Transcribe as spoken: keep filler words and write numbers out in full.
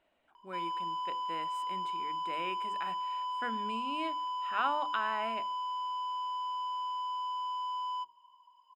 where you can fit this into your day. Because I, for me, how I